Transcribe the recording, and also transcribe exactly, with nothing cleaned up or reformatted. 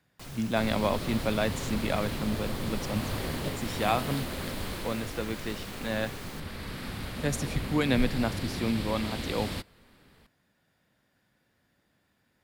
Wie lange, aber auf jeden Fall leistet sie die Arbeit schon seit über zwanzig Jahren und ist da wirklich 'ne feste Figur in der Mitternachtsmission geworden, hat sie auch